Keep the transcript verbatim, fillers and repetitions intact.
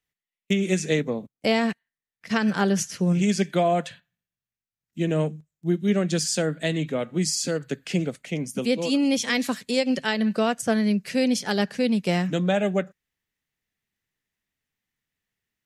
He is able. Er kann alles tun. He's a God, you know, we, we don't just serve any God. We serve the King of Kings, the Wir Lord. dienen nicht einfach irgendeinem Gott, sondern dem König aller Könige. No matter what